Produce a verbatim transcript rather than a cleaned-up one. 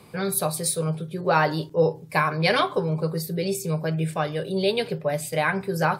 non so se sono tutti uguali o cambiano. Comunque questo bellissimo quadrifoglio in legno che può essere anche usato